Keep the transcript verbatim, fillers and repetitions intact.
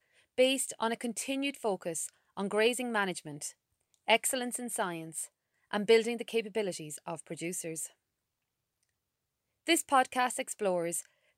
based on a continued focus on grazing management, excellence in science, and building the capabilities of producers. This podcast explores